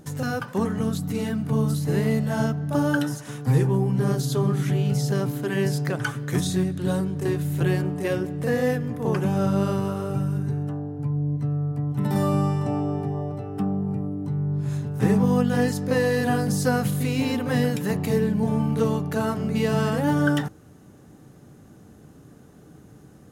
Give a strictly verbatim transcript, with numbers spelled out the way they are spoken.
Por los tiempos de la paz, debo una sonrisa fresca que se plante frente al temporal. Debo la esperanza firme de que el mundo cambiará.